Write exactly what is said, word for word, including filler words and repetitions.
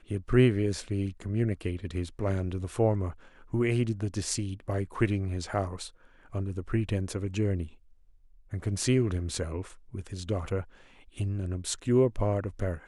He had previously communicated his plan to the former, who aided the deceit by quitting his house under the pretense of a journey, and concealed himself, with his daughter, in an obscure part of Paris.